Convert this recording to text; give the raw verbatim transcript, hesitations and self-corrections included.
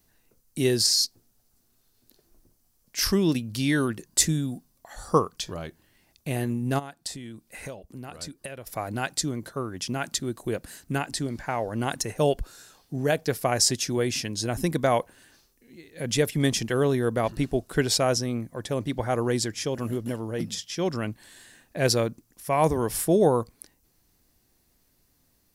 is truly geared to hurt. Right. And not to help, not right. to edify, not to encourage, not to equip, not to empower, not to help rectify situations. And I think about, uh, Jeff, you mentioned earlier about people criticizing or telling people how to raise their children who have never raised children. As a father of four,